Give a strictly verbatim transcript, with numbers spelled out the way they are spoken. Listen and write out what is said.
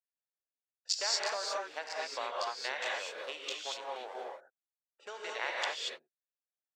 Staff Sergeant Hensley Bob to Nashville, age twenty-four. Killed in action.